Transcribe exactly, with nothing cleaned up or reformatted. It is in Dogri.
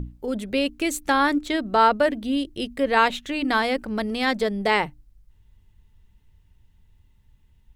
उज्बेकिस्तान च बाबर गी इक राश्ट्री नायक मन्नेआ जंदा ऐ।